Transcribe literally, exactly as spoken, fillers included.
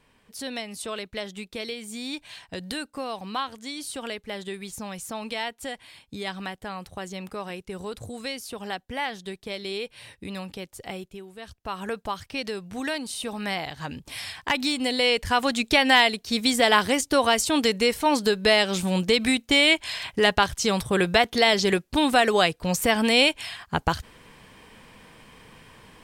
Semaine sur les plages du Calaisis, deux corps mardi sur les plages de Huisson et Sangatte. Hier matin, un troisième corps a été retrouvé sur la plage de Calais. Une enquête a été ouverte par le parquet de Boulogne-sur-Mer. À Guînes, les travaux du canal qui visent à la restauration des défenses de berges vont débuter. La partie entre le Batelage et le Pont-Valois est concernée. À part